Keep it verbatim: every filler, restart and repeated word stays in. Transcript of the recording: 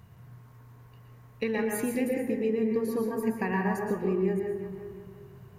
El ábside se divide en dos zonas separadas por líneas de